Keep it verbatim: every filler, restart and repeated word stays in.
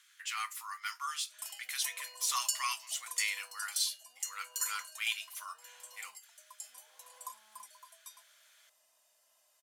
job for our members because we can solve problems with data, whereas you know, we're not we're not waiting for you know